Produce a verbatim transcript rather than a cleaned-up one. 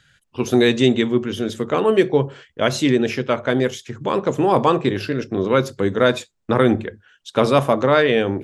Собственно говоря, деньги выплеснулись в экономику, осели на счетах коммерческих банков, ну а банки решили, что называется, поиграть на рынке, сказав аграриям